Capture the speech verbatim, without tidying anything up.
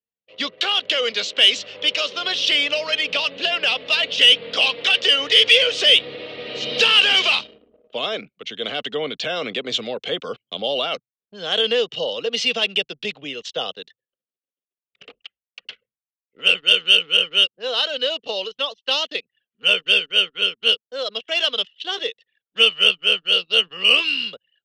You can't go into space because the machine already got blown up by Jake Cock-a-Doodle Busey. Start over! Fine, but you're gonna have to go into town and get me some more paper. I'm all out. I don't know, Paul. Let me see if I can get the big wheel started. I don't know, Paul. It's not starting. I'm afraid I'm gonna flood it.